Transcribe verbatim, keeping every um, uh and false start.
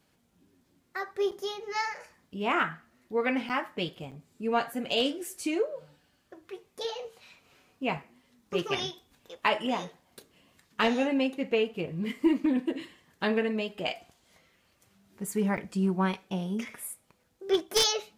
A bacon? Yeah, we're going to have bacon. You want some eggs too? Bacon? Yeah, bacon. bacon. I, yeah, I'm going to make the bacon. I'm going to make it. But sweetheart, do you want eggs? Bacon.